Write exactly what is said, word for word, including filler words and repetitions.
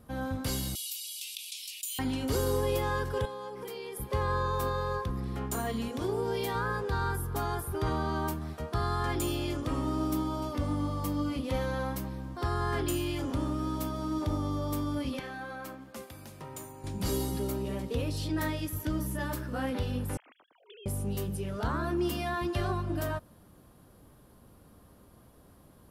Аллилуйя, кровь Христа, аллилуйя, нас спасла, аллилуйя, аллилуйя. Буду я вечно Иисуса хвалить, с не делами о нем говорить.